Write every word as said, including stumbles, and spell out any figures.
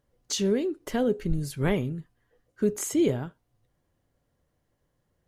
During Telepinu's reign, Huzziya.